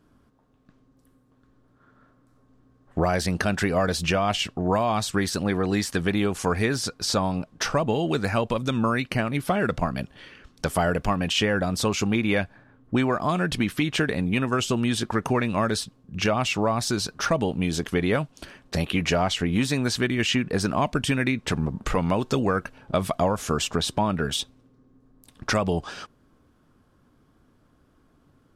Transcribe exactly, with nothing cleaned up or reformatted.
Rising country artist Josh Ross recently released the video for his song Trouble with the help of the Murray County Fire Department. The fire department shared on social media, "We were honored to be featured in Universal Music recording artist Josh Ross's Trouble music video. Thank you, Josh, for using this video shoot as an opportunity to m- promote the work of our first responders." Trouble